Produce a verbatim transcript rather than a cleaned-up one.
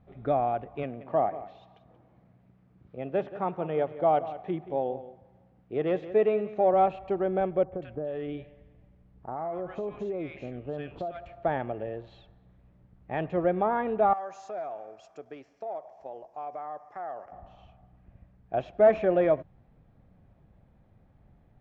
God in Christ. In this company of God's people, it is fitting for us to remember today our associations in such families and to remind ourselves to be thoughtful of our parents, especially of